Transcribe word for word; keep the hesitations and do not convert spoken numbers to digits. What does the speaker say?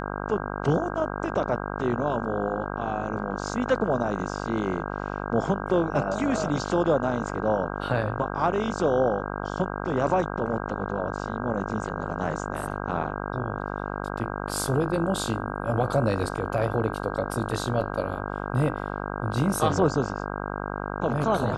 とどうなってたかっていうのはもう、あのもう知りたくもないですし、もう本当、九死に一生ではないんですけど、はい、まあ、あれ以上、本当やばいと思ったことは、私、今まで人生の中ないですね。はい。で、それでもし、わかんないですけど、逮捕歴とかついてしまったら、ね、人生も。あ、そうです、そうです。多分かなり